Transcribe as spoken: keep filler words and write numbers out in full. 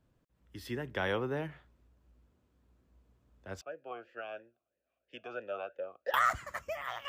You see that guy over there? That's my boyfriend. He doesn't know that though.